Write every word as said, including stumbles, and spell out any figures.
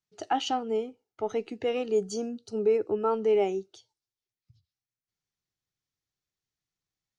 acharné pour récupérer les dîmes tombées aux mains des laïcs.